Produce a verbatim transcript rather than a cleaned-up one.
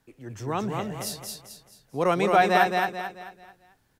your drum heads. What do I mean by that?